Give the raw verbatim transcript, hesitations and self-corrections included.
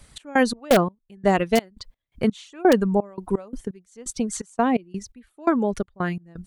registrars will, in that event, ensure the moral growth of existing societies before multiplying them